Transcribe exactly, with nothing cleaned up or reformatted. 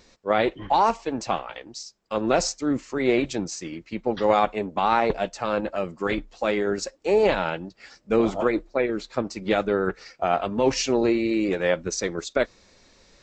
right? Mm-hmm. Oftentimes, unless through free agency, people go out and buy a ton of great players, and those uh-huh. great players come together uh, emotionally, and they have the same respect